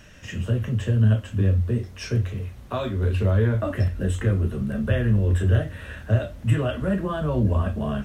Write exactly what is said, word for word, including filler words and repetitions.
They can turn out to be a bit tricky. I'll give it a try, yeah. Okay, let's go with them then. Bearing all today. Uh, do you like red wine or white wine?